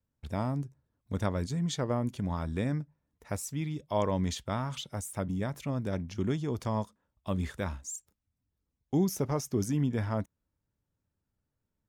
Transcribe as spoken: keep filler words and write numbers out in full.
کردند، متوجه می‌شوند که معلم تصویری آرامش بخش از طبیعت را در جلوی اتاق آویخته است. او سپس توضیح می‌دهد